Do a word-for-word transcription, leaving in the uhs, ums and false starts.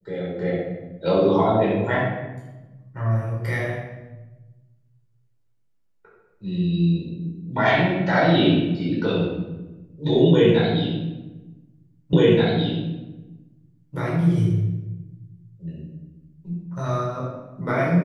Ok, ok. Rồi tôi hỏi thêm một phát. Rồi, ok. Ừm, bán cái gì chỉ cần bốn bên đại diện? Bên đại diện. Bán cái gì? Ừm, Ờ, bán